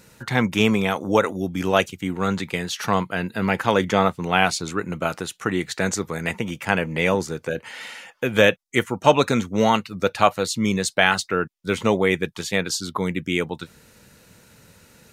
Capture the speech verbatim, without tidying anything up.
time gaming out what it will be like if he runs against Trump. And, and my colleague Jonathan Lass has written about this pretty extensively, and I think he kind of nails it, that that if Republicans want the toughest, meanest bastard, there's no way that DeSantis is going to be able to